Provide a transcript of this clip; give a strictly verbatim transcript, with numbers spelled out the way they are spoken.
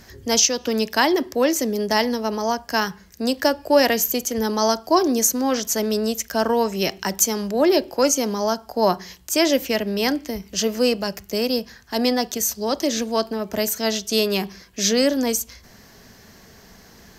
Насчет уникальной пользы миндального молока. Никакое растительное молоко не сможет заменить коровье, а тем более козье молоко. Те же ферменты, живые бактерии, аминокислоты животного происхождения, жирность,